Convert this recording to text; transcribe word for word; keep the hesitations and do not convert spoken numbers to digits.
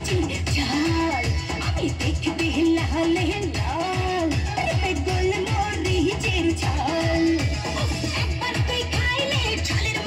আমি দেখতে লাল লাল গোল মোর